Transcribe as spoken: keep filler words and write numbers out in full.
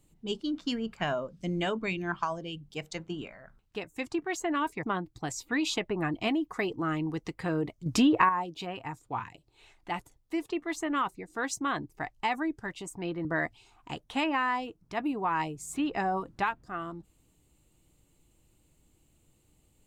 making KiwiCo the no-brainer holiday gift of the year. Get fifty percent off your month plus free shipping on any crate line with the code D I J F Y. That's fifty percent off your first month for every purchase made in Burr at K I W I C O dot com.